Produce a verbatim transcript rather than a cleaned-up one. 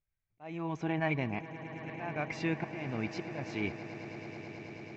失敗を恐れないでね。それが学習過程の一部だし。